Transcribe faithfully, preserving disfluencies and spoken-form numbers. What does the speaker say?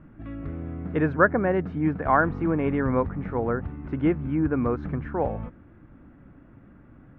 It is recommended to use the R M C one eighty remote controller to give you the most control.